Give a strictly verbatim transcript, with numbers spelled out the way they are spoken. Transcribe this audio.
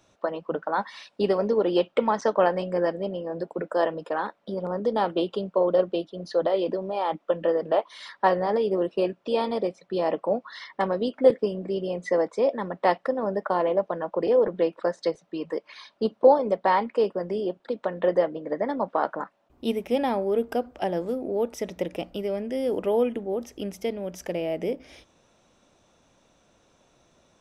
பண்ணி கொடுக்கலாம். இது வந்து ஒரு எட்டு மாச குழந்தைங்கள்ல இருந்து நீங்க வந்து கொடுக்க ஆரம்பிக்கலாம். இதுல வந்து நான் பேக்கிங் பவுடர், பேக்கிங் சோடா எதுவுமே ஆட் பண்றது இல்லை. அதனால இது ஒரு ஹெல்த்தியான ரெசிபியா இருக்கும். நம்ம வீட்டில் இருக்க இன்கிரீடியன்ஸை வச்சு நம்ம டக்குன்னு வந்து காலையில பண்ணக்கூடிய ஒரு பிரேக்ஃபாஸ்ட் ரெசிபி இது. இப்போ இந்த பேன் கேக் வந்து எப்படி பண்றது அப்படிங்கிறத நம்ம பார்க்கலாம். இதுக்கு நான் ஒரு கப் அளவு ஓட்ஸ் எடுத்திருக்கேன். இது வந்து ரோல்டு ஓட்ஸ், இன்ஸ்டன்ட் ஓட்ஸ் கிடையாது.